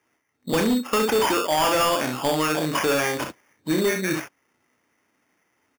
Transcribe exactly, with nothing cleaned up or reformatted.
When you purchase your auto and homeowner's insurance, you may be